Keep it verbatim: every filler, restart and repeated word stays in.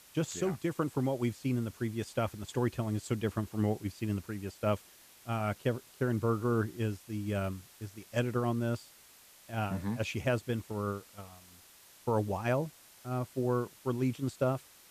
just so yeah. different from what we've seen in the previous stuff, and the storytelling is so different from what we've seen in the previous stuff. Uh, Karen Berger is the um, is the editor on this, uh, mm-hmm. as she has been for um, for a while uh, for for Legion stuff.